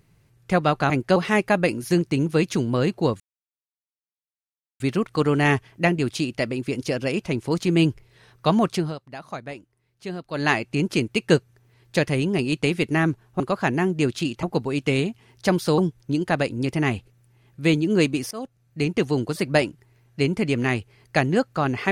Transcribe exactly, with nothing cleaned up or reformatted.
Theo báo cáo thành công, hai ca bệnh dương tính với chủng mới của virus corona đang điều trị tại bệnh viện Chợ Rẫy, thành phố Hồ Chí Minh. Có một trường hợp đã khỏi bệnh, trường hợp còn lại tiến triển tích cực, cho thấy ngành y tế Việt Nam hoàn có khả năng điều trị theo của Bộ Y tế trong số những ca bệnh như thế này. Về những người bị sốt đến từ vùng có dịch bệnh, đến thời điểm này, cả nước còn hai